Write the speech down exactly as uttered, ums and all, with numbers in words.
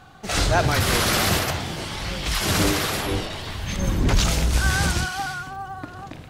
That might be.